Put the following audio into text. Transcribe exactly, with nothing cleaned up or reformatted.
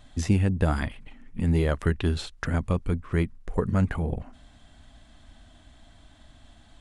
He had died in the effort to strap up a great portmanteau.